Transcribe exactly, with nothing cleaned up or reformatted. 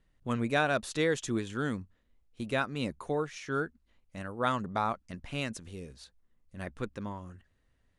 When we got upstairs to his room, he got me a coarse shirt and a roundabout and pants of his, and I put them on.